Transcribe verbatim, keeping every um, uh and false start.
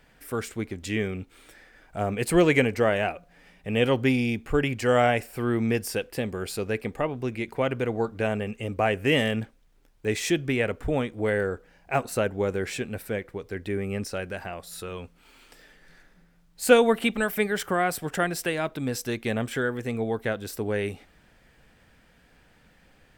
first week of June, um, it's really going to dry out. And it'll be pretty dry through mid-September, so they can probably get quite a bit of work done. And, and by then, they should be at a point where outside weather shouldn't affect what they're doing inside the house. So so we're keeping our fingers crossed. We're trying to stay optimistic, and I'm sure everything will work out just the way